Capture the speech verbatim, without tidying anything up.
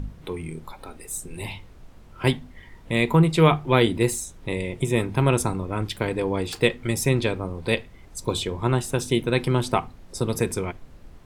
という方ですね。はい。えー、こんにちは、Y です。えー、以前、田村さんのランチ会でお会いして、メッセンジャーなので少しお話しさせていただきました。その説は、